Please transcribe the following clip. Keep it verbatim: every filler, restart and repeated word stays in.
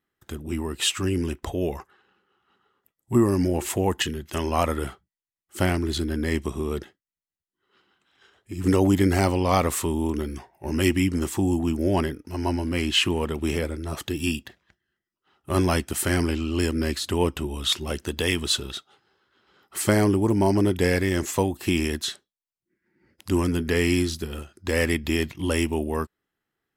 that we were extremely poor. We were more fortunate than a lot of the families in the neighborhood. Even though we didn't have a lot of food, and or maybe even the food we wanted, my mama made sure that we had enough to eat. Unlike the family that lived next door to us, like the Davises, a family with a mama and a daddy and four kids. During the days, the daddy did labor work.